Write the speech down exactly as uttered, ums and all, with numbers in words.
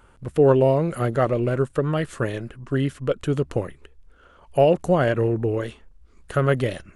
Before long I got a letter from my friend, brief but to the point. "All quiet, old boy. Come again."